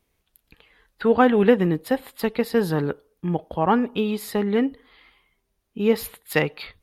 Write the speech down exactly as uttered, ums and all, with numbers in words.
Tuɣal ula d nettat tettak-as azal meqqren i yisallen i as-tettak.